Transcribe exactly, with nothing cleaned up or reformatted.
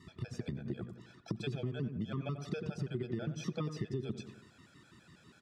발생했는데요. 국제사회는 미얀마 쿠데타 세력에 대한 추가 제재 조치